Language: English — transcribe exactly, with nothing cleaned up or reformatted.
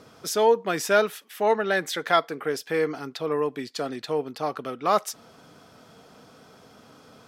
So myself, former Leinster captain Chris Pym and Tulla Rugby's Johnny Tobin talk about lots